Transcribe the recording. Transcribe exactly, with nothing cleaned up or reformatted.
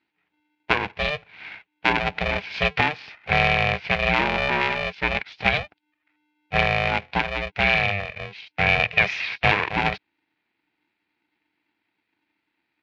Pero lo que necesitas eh, sería una Sonic Stream. Eh, actualmente este, es para